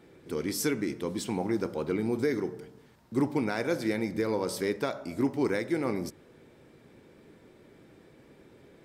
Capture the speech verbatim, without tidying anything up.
teritoriji Srbije. To bismo mogli da podelimo u dve grupe. Grupu najrazvijenijih delova sveta i grupu regionalnih